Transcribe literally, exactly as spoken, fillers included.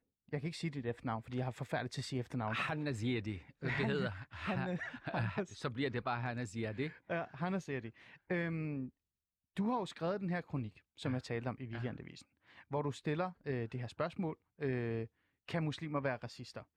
Jeg kan ikke sige dit efternavn, fordi jeg har forfærdeligt til at sige efternavn. Hanna Ziadi. Det hedder. Hanna. Så bliver det bare Hanna Ziadi. Ja, Hanna Ziadi. Øhm, du har jo skrevet den her kronik, som jeg talte om i Weekendavisen, ja. hvor du stiller øh, det her spørgsmål. Øh, kan muslimer være racister?